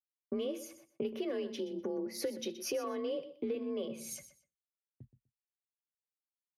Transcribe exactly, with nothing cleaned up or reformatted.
nies li kienu jġibu suġġizzjoni lin-nies.